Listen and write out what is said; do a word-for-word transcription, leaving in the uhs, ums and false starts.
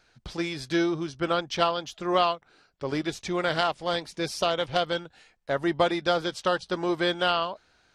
Please Do, who's been unchallenged throughout. The lead is two and a half lengths this side of Heaven. Everybody Does It starts to move in now.